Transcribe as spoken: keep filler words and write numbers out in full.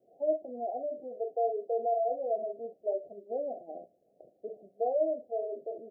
personal energy, but the, the non-owner energy flow comes in. It's very important that you